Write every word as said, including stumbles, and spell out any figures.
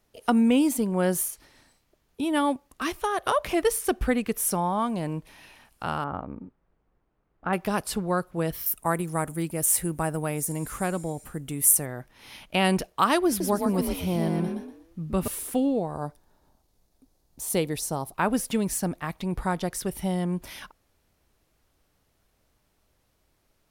amazing was, you know, I thought, okay, this is a pretty good song. And um, I got to work with Artie Rodriguez, who, by the way, is an incredible producer. And I was, was working, working with, with him, him before Save Yourself. I was doing some acting projects with him.